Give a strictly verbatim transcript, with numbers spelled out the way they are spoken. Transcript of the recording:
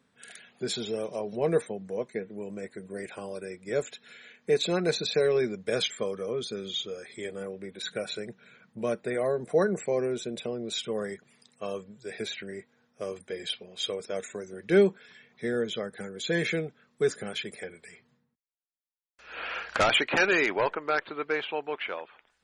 This is a, a wonderful book. It will make a great holiday gift. It's not necessarily the best photos, as uh, he and I will be discussing, but they are important photos in telling the story of the history of baseball. So without further ado, here is our conversation with Kasha Kennedy. Kasha Kennedy, welcome back to the Baseball Bookshelf.